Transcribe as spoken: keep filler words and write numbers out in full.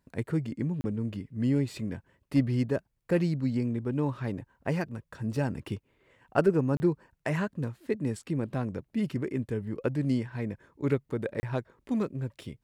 ꯑꯩꯈꯣꯏꯒꯤ ꯏꯃꯨꯡ ꯃꯅꯨꯡꯒꯤ ꯃꯤꯑꯣꯏꯁꯤꯡꯅ ꯇꯤ ꯚꯤ ꯗ ꯀꯔꯤꯕꯨ ꯌꯦꯡꯂꯤꯕꯅꯣ ꯍꯥꯏꯅ ꯑꯩꯍꯥꯛꯅ ꯈꯟꯖꯥꯟꯅꯈꯤ ꯑꯗꯨꯒ ꯃꯗꯨ ꯑꯩꯍꯥꯛꯅ ꯐꯤꯠꯅꯦꯁꯀꯤ ꯃꯇꯥꯡꯗ ꯄꯤꯈꯤꯕ ꯏꯟꯇꯔꯚ꯭ꯌꯨ ꯑꯗꯨꯅꯤ ꯍꯥꯏꯅ ꯎꯔꯛꯄꯗ ꯑꯩꯍꯥꯛ ꯄꯨꯡꯉꯛ-ꯉꯛꯈꯤ ꯫